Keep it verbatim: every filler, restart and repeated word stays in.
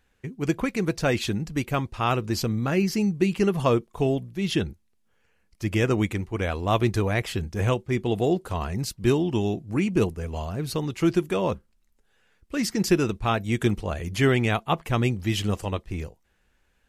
with a quick invitation to become part of this amazing beacon of hope called Vision. Together we can put our love into action to help people of all kinds build or rebuild their lives on the truth of God. Please consider the part you can play during our upcoming Vision-a-thon appeal.